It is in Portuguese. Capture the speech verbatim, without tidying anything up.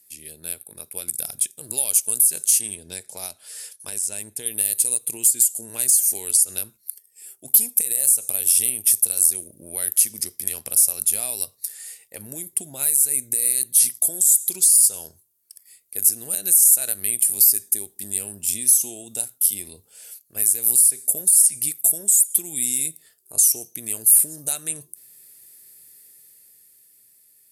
dia, né, na atualidade. Lógico, antes já tinha, né, claro, mas a internet ela trouxe isso com mais força, né? O que interessa para a gente trazer o, o artigo de opinião para a sala de aula é muito mais a ideia de construção. Quer dizer, não é necessariamente você ter opinião disso ou daquilo, mas é você conseguir construir a sua opinião fundamental